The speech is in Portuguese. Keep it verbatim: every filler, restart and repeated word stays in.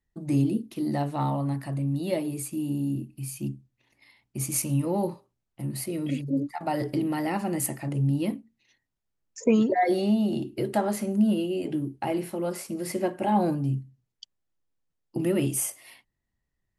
dele, que ele dava aula na academia, e esse, esse, esse senhor, era um senhorzinho, ele, Uhum. trabalha, ele malhava nessa academia, e Sim. aí eu tava sem dinheiro, aí ele falou assim, você vai pra onde? O meu ex.